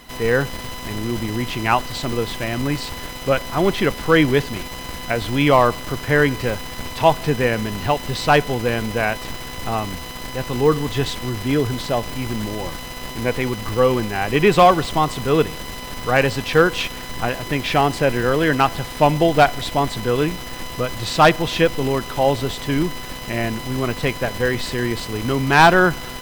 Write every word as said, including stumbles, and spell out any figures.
there, and we will be reaching out to some of those families. But I want you to pray with me as we are preparing to talk to them and help disciple them, that um, that the Lord will just reveal himself even more, and that they would grow in that. It is our responsibility, right, as a church. I, I think Sean said it earlier, not to fumble that responsibility, but discipleship the Lord calls us to, and we want to take that very seriously. No matter